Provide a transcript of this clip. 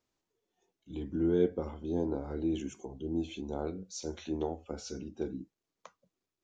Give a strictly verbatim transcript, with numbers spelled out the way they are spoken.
Les Bleuets parviennent à aller jusqu'en demi-finale, s'inclinant face à l'Italie.